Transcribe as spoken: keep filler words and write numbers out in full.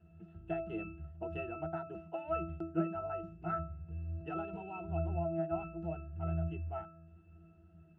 แก้เกมโอเคเดี๋ยวมาตามดูโอ้ยเล่นอะไรมาเดี๋ยวเราจะมาวอร์มก่อนว่าวอร์มไงเนาะทุกคนอะไรนะคิดว่า